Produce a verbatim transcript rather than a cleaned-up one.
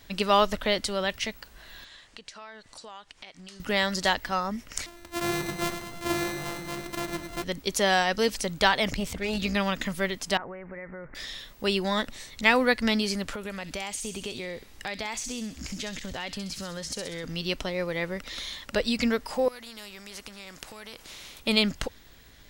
I give all the credit to Electric Guitar Clock at newgrounds dot com. It's a, I believe it's a .m p three. You're gonna want to convert it to .wave, whatever way you want. And I would recommend using the program Audacity to get your Audacity in conjunction with iTunes if you want to listen to it, or your media player, whatever. But you can record, you know, your music in here, import it, and imp